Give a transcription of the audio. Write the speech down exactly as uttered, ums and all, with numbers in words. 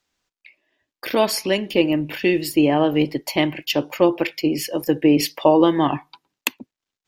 Cross-linking improves the elevated temperature properties of the base polymer.